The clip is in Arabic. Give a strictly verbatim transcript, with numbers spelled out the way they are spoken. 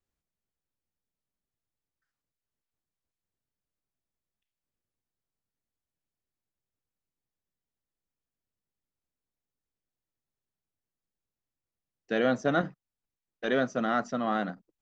تقريبا سنة. تقريبا سنة، قعد سنة معانا.